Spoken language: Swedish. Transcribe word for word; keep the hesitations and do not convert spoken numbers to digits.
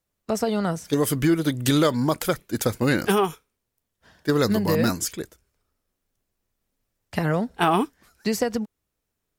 Vad sa Jonas? Ska det vara förbjudet att glömma tvätt i tvättmaskinen? Ja. Det är väl ändå Men bara du... mänskligt. Karo? Ja? Du sätter